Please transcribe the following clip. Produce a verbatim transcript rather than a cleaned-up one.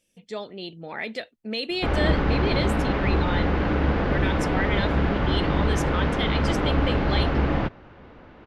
don't need more. I don't, maybe it does, maybe it is teetering on we're not smart enough and we need all this content. I just think they like